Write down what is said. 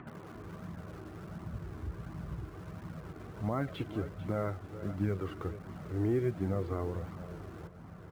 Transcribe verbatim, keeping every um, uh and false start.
Мальчики, да, дедушка, в мире динозавров.